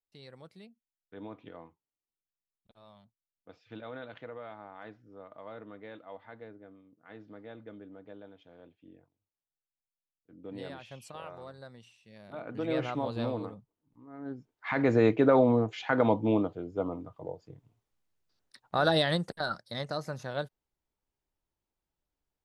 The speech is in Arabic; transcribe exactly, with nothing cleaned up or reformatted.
تي ريموتلي. ريموتلي اه. اه. بس في الآونة الأخيرة بقى عايز أغير مجال أو حاجة جنب، عايز مجال جنب المجال اللي أنا شغال فيه يعني. الدنيا ليه؟ عشان مش صعب ولا مش لا مش الدنيا جايب مش همه زي ما بيقولوا؟ مضمونة. حاجة زي كده ومفيش حاجة مضمونة في الزمن ده خلاص يعني. اه لا، يعني انت يعني انت اصلا شغال